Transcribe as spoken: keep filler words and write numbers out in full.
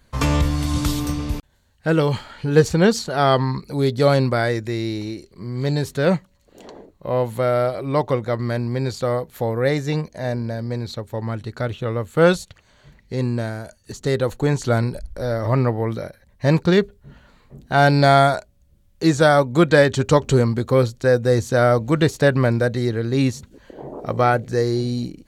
Hello, listeners. Um, we're joined by the Minister of uh, Local Government, Minister for Raising and uh, Minister for Multicultural Affairs in uh, the state of Queensland, uh, Honourable Hincliffe. And uh, it's a good day to talk to him because th- there's a good statement that he released about the